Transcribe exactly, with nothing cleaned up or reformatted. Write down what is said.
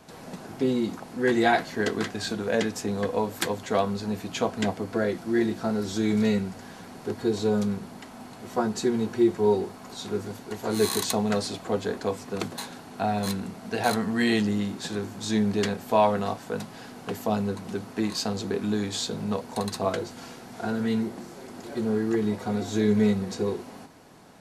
be really accurate with this sort of editing of, of, of drums, and if you're chopping up a break, really kind of zoom in, because um, I find too many people, sort of, if, if I look at someone else's project often, um, they haven't really sort of zoomed in it far enough, and they find that the beat sounds a bit loose and not quantized. And I mean, you know, we really kind of zoom in till